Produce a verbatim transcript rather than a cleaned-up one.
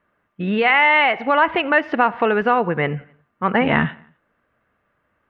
Yes. Well, I think most of our followers are women, aren't they? Yeah.